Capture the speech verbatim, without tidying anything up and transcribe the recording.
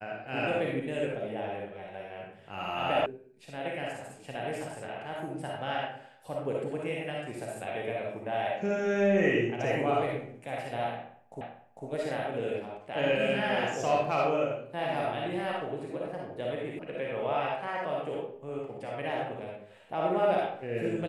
อ่าอ่าคุณก็เป็นวินเนอร์โดยปริยายเลยแบบนั้นอ่แบบาชนะด้วยการศาสชนะด้วยศาสนาถ้าคุณสามารถคอนเวิร์ตทุกประเทศให้นับถือศาสนาเดียวกันกับคุณได้เฮ้ยอันนั้นเจ๋งว่ะถือว่าเป็นการชนะคุณคุณก็ชนะไปเลยครับแต่เออันที่ห้าอผมซอฟต์พาวเวอร์ใช่ครับอันที่ห้าผมรู้สึกว่าถ้าผมจำไม่ผิดมันจะเป็นแบบว่าถ้าตอนจบเออผมจำไม่ได้เหมือนกันเอาเป็นว่าแบบเอคืออมัน